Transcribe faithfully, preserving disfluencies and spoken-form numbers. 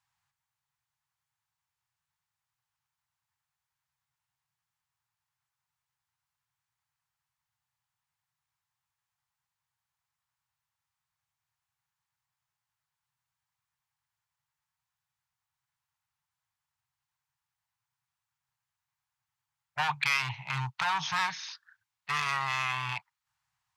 Ok, entonces, eh,